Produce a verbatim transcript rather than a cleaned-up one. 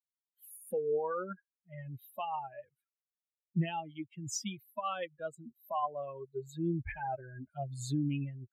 four, and five. Now you can see five doesn't follow the zoom pattern of zooming in